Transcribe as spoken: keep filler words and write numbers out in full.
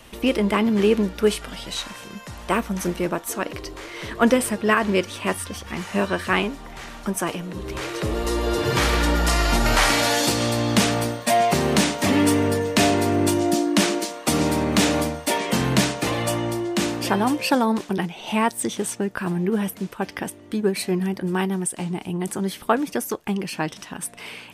wird in deinem Leben Durchbrüche schaffen. Davon sind wir überzeugt. Und deshalb laden wir dich herzlich ein. Höre rein und sei ermutigt. Shalom, Shalom und ein herzliches Willkommen. Du hast den Podcast Bibelschönheit und mein Name ist Elna Engels und ich freue mich, dass du eingeschaltet hast.